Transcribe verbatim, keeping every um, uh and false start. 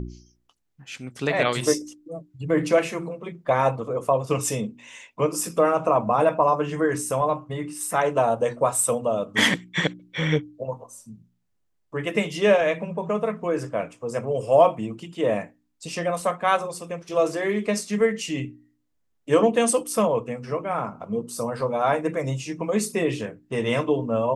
Acho muito É, legal isso. divertir, divertir eu acho complicado. Eu falo assim, quando se torna trabalho, a palavra diversão, ela meio que sai da, da equação da, do, ponto, assim. Porque tem dia, é como qualquer outra coisa, cara. Tipo, por exemplo, um hobby, o que que é? Você chega na sua casa, no seu tempo de lazer e quer se divertir. Eu não tenho essa opção, eu tenho que jogar. A minha opção é jogar independente de como eu esteja, querendo ou não.